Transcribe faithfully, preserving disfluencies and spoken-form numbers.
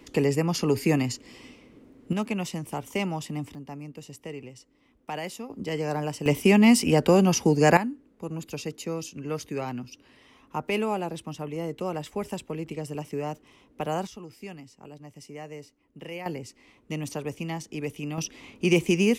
que les demos soluciones, no que nos enzarcemos en enfrentamientos estériles. Para eso ya llegarán las elecciones y a todos nos juzgarán por nuestros hechos los ciudadanos. Apelo a la responsabilidad de todas las fuerzas políticas de la ciudad para dar soluciones a las necesidades reales de nuestras vecinas y vecinos y decidir